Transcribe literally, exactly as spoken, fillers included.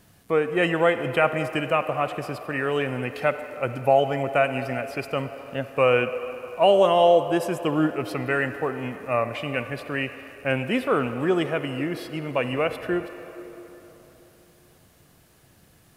But yeah, you're right, the Japanese did adopt the Hotchkisses pretty early, and then they kept evolving with that and using that system. Yeah. But all in all, this is the root of some very important uh, machine gun history. And these were in really heavy use, even by U S troops.